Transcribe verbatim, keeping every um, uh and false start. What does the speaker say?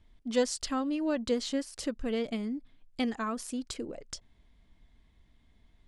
Just tell me what dishes to put it in, and I'll see to it.